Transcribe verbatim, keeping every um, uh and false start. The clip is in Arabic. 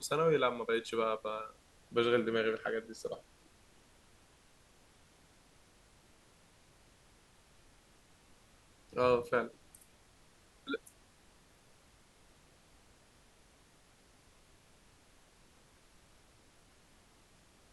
ثانوي لا ما بقتش بقى, بقى بشغل دماغي بالحاجات دي الصراحه. اه فعلا. لا،